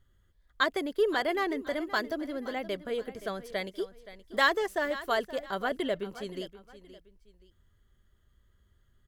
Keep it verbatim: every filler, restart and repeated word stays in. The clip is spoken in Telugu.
అతనికి మరణానంతరం పంతొమ్మిది వందల డబ్బై ఒకటి సంవత్సరానికి దాదాసాహెబ్ ఫాల్కే అవార్డు లభించింది.